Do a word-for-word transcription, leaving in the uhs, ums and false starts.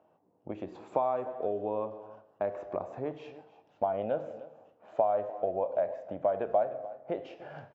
which is five over x plus h minus five over x divided by h.